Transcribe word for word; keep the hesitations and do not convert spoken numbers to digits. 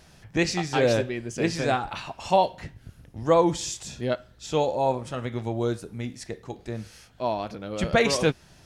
This is actually uh, mean the same This thing. is a hock roast. Yeah. Sort of. I'm trying to think of the words that meats get cooked in. Oh, I don't know. Do you uh, baste a